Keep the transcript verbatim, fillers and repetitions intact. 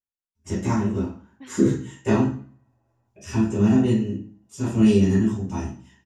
จะกล้าหรือเปล่าแต่ว่าครับแต่ว่าถ้าเป็นซาฟารีอันนั้นคงไป